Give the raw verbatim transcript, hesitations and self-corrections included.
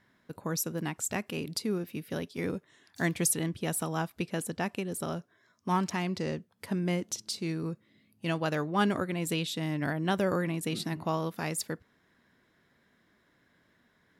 the course of the next decade too, if you feel like you are interested in P S L F, because a decade is a long time to commit to, you know, whether one organization or another organization mm-hmm. that qualifies for.